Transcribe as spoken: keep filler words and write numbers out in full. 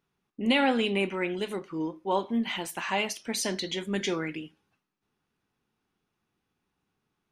Narrowly neighbouring Liverpool, Walton has the highest percentage of majority.